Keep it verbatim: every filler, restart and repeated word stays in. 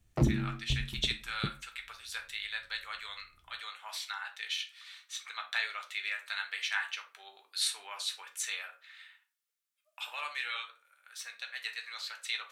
célat, és egy kicsit főképp az üzleti életben egy agyon, agyon használt, és szerintem a pejoratív értelemben is átcsapó szó az, hogy cél. Ha valamiről szerintem egyetértünk az, hogy a célok